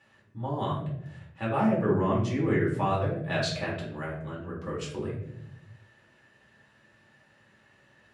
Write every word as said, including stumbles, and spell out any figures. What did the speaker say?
Maud, have I ever wronged you or your father? Asked Captain Raglan reproachfully.